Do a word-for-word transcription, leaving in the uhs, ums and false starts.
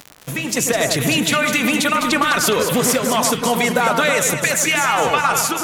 vinte e sete, vinte e oito e vinte e nove de março, você é o nosso convidado especial para a